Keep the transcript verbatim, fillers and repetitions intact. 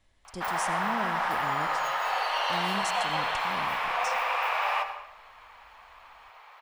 Did you say more? He added. I meant to not tire of it.